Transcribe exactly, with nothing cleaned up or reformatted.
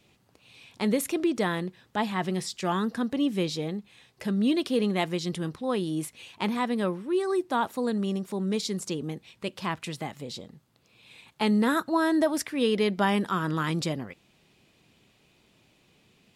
And this can be done by having a strong company vision, communicating that vision to employees, and having a really thoughtful and meaningful mission statement that captures that vision. And not one that was created by an online generator.